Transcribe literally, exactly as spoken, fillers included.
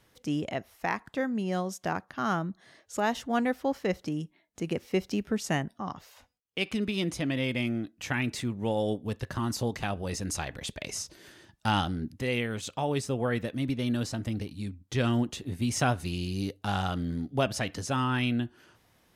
at factormeals.com slash wonderful50 to get fifty percent off. It can be intimidating trying to roll with the console cowboys in cyberspace. Um, there's always the worry that maybe they know something that you don't vis-a-vis um, website design